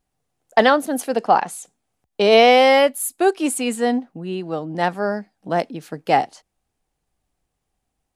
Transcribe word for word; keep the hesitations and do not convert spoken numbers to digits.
Announcements for the class. It's spooky season. We will never let you forget.